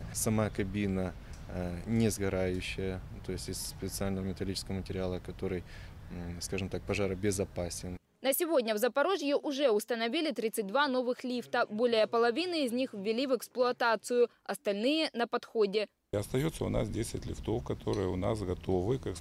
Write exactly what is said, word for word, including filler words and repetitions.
Сама кабина не сгорающая, то есть из специального металлического материала, который, скажем так, пожаробезопасен. На сегодня в Запорожье уже установили тридцать два новых лифта. Более половины из них ввели в эксплуатацию, остальные на подходе. И остается у нас десять лифтов, которые у нас готовы к эксплуатации.